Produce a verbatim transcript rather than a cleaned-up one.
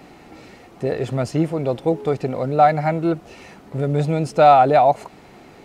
Der ist massiv unter Druck durch den Onlinehandel. Und wir müssen uns da alle auch